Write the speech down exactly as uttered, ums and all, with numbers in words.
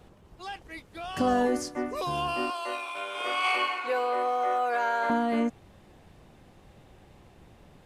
Let me go! Close your eyes.